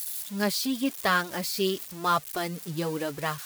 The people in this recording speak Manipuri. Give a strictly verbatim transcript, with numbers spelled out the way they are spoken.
ꯉꯁꯤꯒꯤ ꯇꯥꯡ ꯑꯁꯤ ꯃꯥꯄꯟ ꯌꯧꯔꯕ꯭ꯔꯥ?